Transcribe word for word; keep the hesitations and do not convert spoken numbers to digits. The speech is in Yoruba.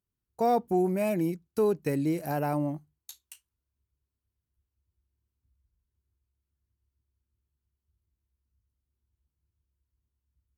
Kọ́ọ̀pù mẹ́rin tò tẹ̀lé ara wọn.